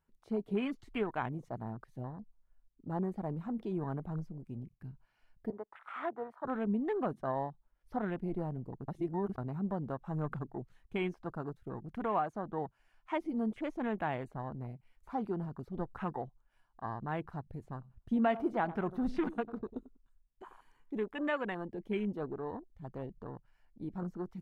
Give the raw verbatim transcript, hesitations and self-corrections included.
제 개인 스튜디오가 아니잖아요. 그죠? 많은 사람이 함께 이용하는 방송국이니까. 근데 다들 서로를 믿는 거죠. 서로를 배려하는 거고. 그리고 전에 한 번 더 방역하고 개인 소독하고 들어오고 들어와서도 할 수 있는 최선을 다해서 네, 살균하고 소독하고 어, 마이크 앞에서 비말 튀지 않도록 조심하고 그리고 끝나고 나면 또 개인적으로 다들 또 이 방송국